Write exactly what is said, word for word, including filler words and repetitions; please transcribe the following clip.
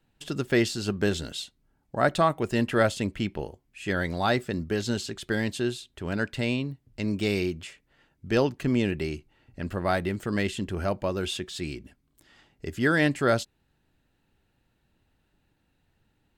to the Faces of Business, where I talk with interesting people, sharing life and business experiences to entertain, engage, build community, and provide information to help others succeed. If you're interested